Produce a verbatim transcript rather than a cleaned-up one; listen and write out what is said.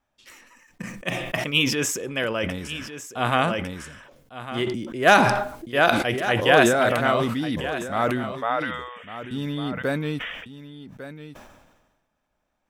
And he's just sitting there like, Amazing. he's just uh-huh. like, Amazing. Uh-huh. Y- yeah, yeah, I, I guess. Oh, yeah, I don't Cali know. Beeb. I guess. Madu, Madu, Madu, Bini, Benny, Bini, Benny.